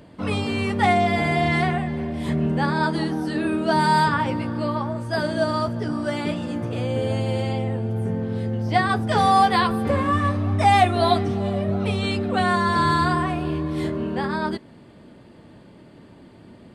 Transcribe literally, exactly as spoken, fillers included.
Me there, now to survive because I love the way it hurts. Just gonna stand there, won't hear me cry. Now